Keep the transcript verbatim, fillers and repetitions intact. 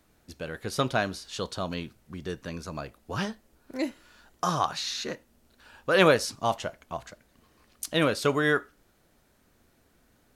he's better. Because sometimes she'll tell me we did things. I'm like, what? Oh, shit. But anyways, off track, off track. Anyway, so we're